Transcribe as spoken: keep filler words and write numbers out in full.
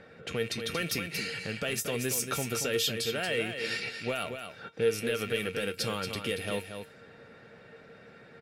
twenty twenty. And based on this conversation today, well, there's never been a better time to get health.